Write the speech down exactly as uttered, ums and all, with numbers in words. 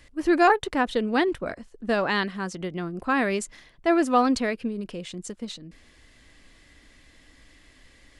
With regard to Captain Wentworth, though Anne hazarded no inquiries, there was voluntary communication sufficient.